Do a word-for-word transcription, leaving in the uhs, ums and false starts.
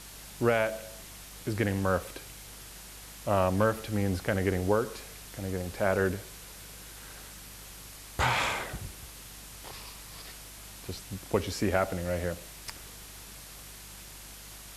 rat is getting murphed. Uh, murphed means kind of getting worked, kind of getting tattered. Just what you see happening right here.